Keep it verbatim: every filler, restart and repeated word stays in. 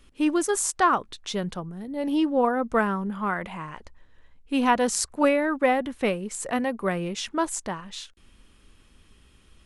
He was a stout gentleman, and he wore a brown hard hat. He had a square red face and a grayish mustache.